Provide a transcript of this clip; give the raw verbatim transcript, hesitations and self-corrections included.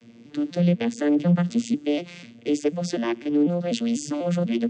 toutes les personnes qui ont participé. Et c'est pour cela que nous nous réjouissons aujourd'hui de